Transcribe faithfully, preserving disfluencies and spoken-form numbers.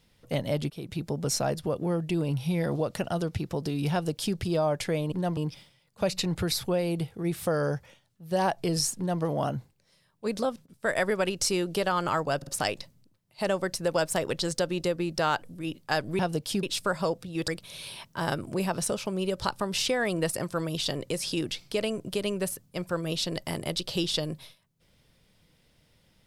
and educate people besides what we're doing here. What can other people do? You have the Q P R training, I mean, question, persuade, refer. That is number one. We'd love for everybody to get on our website. Head over to the website, which is w w w dot reach for hope dot org. Um, we have a social media platform. Sharing this information is huge. Getting getting this information and education